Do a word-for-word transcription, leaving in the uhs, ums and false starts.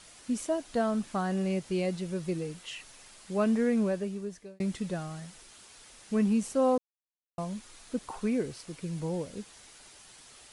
He sat down finally at the edge of a village, wondering whether he was going to die, when he saw the queerest-looking boy.